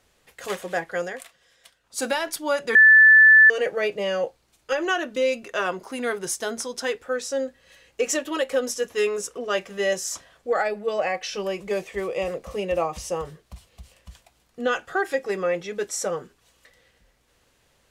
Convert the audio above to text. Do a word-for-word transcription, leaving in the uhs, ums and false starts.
colorful background there. So that's what they're on it right now. I'm not a big um, cleaner of the stencil type person, except when it comes to things like this, where I will actually go through and clean it off some. Not perfectly, mind you, but some.